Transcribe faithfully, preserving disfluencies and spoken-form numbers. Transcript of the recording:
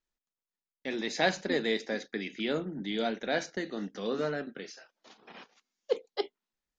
El desastre de esta expedición dio al traste con toda la empresa.